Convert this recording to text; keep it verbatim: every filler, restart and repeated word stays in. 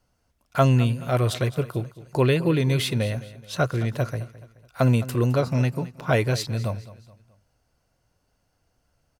आंनि आर'जलाइफोरखौ गले-गले नेवसिनाया साख्रिनि थाखाय आंनि थुलुंगाखांनायखौ फाहायगासिनो दं।